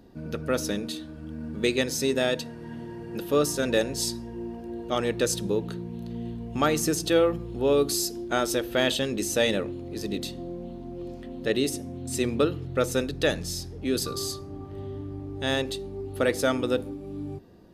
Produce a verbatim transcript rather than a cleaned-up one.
the present, we can see that in the first sentence on your textbook, my sister works as a fashion designer, isn't it? That is simple present tense uses. And for example, the